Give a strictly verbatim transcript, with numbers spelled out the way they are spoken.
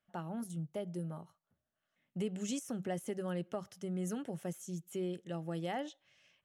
l'apparence d'une tête de mort. Des bougies sont placées devant les portes des maisons pour faciliter leur voyage.